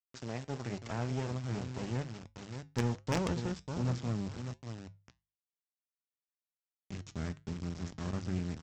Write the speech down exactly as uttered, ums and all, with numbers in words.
semestre porque cada viernes en el taller, pero todo eso es una sola. Exacto, entonces ahora se viene